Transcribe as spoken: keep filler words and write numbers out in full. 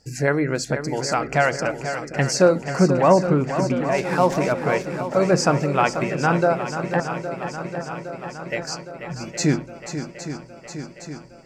very respectable sound character, and so could well prove to be a healthy upgrade over something like the Ananda X V two.